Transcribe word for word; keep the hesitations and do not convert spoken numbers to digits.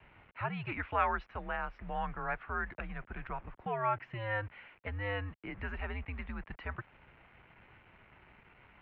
how do you get your flowers to last longer? I've heard, uh, you know, put a drop of Clorox in, and then it, does it have anything to do with the temperature?